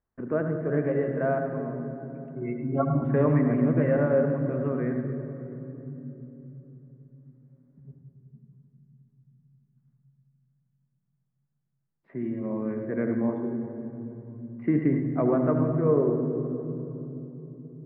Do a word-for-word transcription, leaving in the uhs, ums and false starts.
Pero toda esa historia que hay detrás, con- que ir a un museo, me imagino que allá debe haber museos sobre eso. Sí, no, debe ser hermoso. Sí, sí, aguanta mucho